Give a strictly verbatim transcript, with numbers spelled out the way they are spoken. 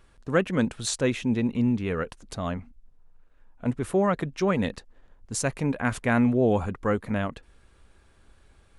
The regiment was stationed in India at the time, and before I could join it, the Second Afghan War had broken out.